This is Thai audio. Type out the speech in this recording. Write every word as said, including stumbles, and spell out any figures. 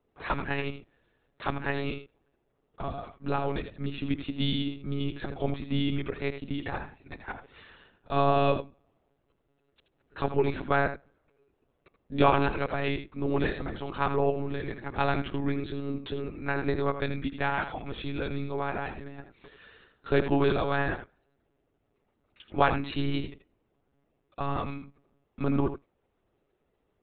ทำให้ทำให้เราเนี่ยมีชีวิตที่ดีมีสังคมที่ดีมีประเทศที่ดีได้นะครับเขาพูดนี้ครับว่าย้อนหลังไปนู่นเลยสมัยสงครามโลกนู่นเลยนะครับอลันทูริงซึ่งซึ่งนั่นเรียกว่าเป็นบิดาของ machine learning ก็ว่าได้ใช่ไหมครับเคยพูดไว้แล้วว่าวันที่มนุษย์